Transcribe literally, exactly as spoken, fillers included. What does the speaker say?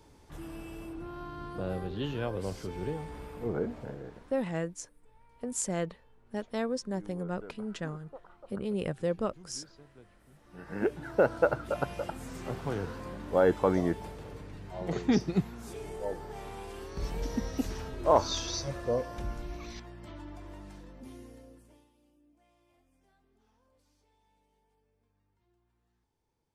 Bah vas-y, gère, va dans le chaud violet. Hein. Ouais. Their heads, and said that there was nothing about King John in any of their books. Incroyable. Ouais, trois minutes. Oh, sympa.